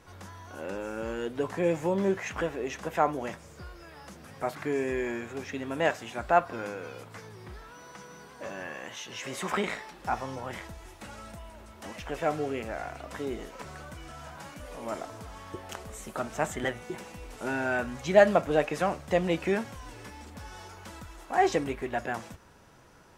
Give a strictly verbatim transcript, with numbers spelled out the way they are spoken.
Euh, donc euh, vaut mieux que je préfère, je préfère mourir. Parce que je connais ma mère, si je la tape, euh, euh, je, je vais souffrir avant de mourir. Donc je préfère mourir. Après, euh, voilà. C'est comme ça, c'est la vie. Euh, Dylan m'a posé la question, t'aimes les queues? Ouais, j'aime les queues de lapin.